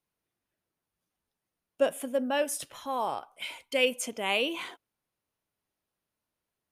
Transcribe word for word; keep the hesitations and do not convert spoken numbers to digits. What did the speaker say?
But for the most part, day to day